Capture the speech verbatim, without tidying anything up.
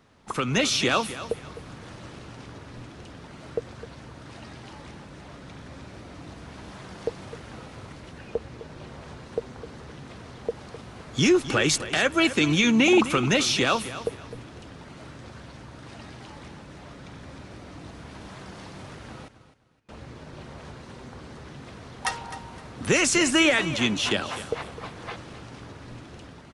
From this shelf? You've placed everything you need from this shelf. This is the engine shelf.